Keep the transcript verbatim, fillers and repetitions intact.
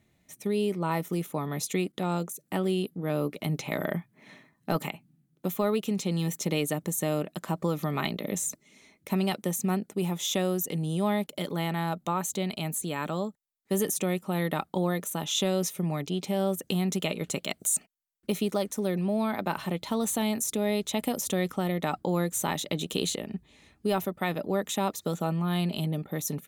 Three lively former street dogs, Ellie, Rogue, and Terror. Okay, before we continue with today's episode, a couple of reminders. Coming up this month, we have shows in New York, Atlanta, Boston, and Seattle. Visit storycollider.org slash shows for more details and to get your tickets. If you'd like to learn more about how to tell a science story, check out storycollider.org slash education. We offer private workshops both online and in person for